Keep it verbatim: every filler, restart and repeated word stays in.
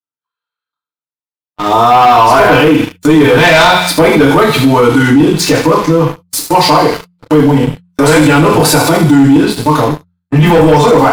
Ah, ouais. C'est pareil. Tu sais, hein? C'est pas de quoi qui vaut euh, deux mille, tu capotes, là. C'est pas cher. C'est pas les moyens. Il y en a pour certains, deux mille, c'est pas comme. Lui, il va voir ça, il va